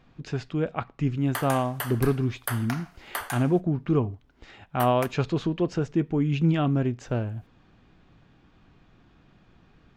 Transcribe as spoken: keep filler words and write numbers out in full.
cestuje aktivně za dobrodružstvím anebo kulturou. Často jsou to cesty po Jižní Americe,